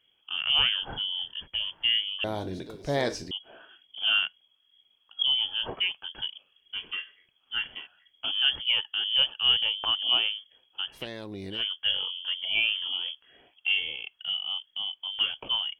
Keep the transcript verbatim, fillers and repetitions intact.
God in the capacity. Family and